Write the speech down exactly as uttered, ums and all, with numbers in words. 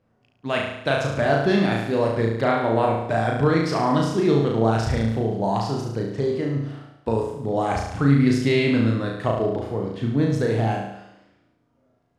like that's a bad thing. I feel like they've gotten a lot of bad breaks, honestly, over the last handful of losses that they've taken, both the last previous game and then the couple before the two wins they had.